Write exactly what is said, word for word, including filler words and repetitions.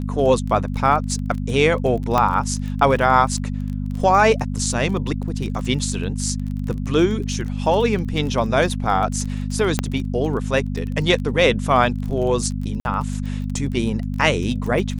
caused by the parts of air or glass, I would ask why, at the same obliquity of incidence, the blue should wholly impinge on those parts so as to be all reflected, and yet the red find pores enough to be in A great